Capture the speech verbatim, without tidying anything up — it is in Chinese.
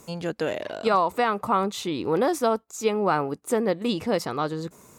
音就对了，有非常 crunchy。我那时候煎完，我真的立刻想到就是